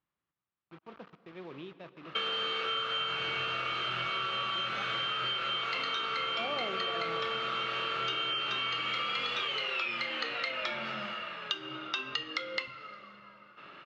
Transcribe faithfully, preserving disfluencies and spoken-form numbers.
No importa si se ve bonita, si no se...